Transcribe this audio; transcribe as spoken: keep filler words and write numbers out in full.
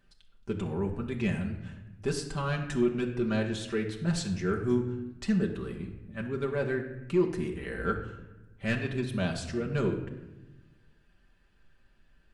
The door opened again, this time to admit the magistrate's messenger, who timidly, and with a rather guilty air, handed his master a note.